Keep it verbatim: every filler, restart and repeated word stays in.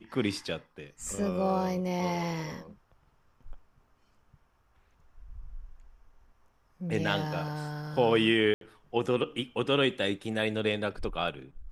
びっくりしちゃって。すごいね。え、なんかこういう驚い、驚いたいきなりの連絡とかある？